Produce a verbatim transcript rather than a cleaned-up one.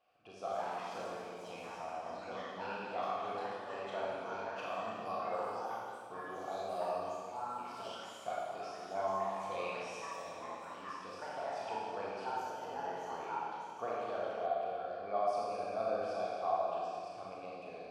desire so sometimes. But me, Doctor H I V John Glover, who I love, he's just got this long face, and he's just got such a great sort of delivery, great character actor. And we also get another psychologist who's coming in to